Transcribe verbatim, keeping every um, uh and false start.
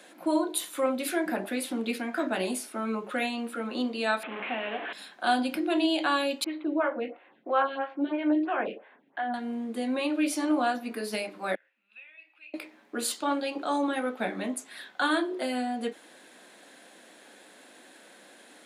quotes from different countries, from different companies, from Ukraine, from India, from Canada. Uh, the company I chose to work with was Media Mentori. Um, the main reason was because they were very quick responding all my requirements, and uh, the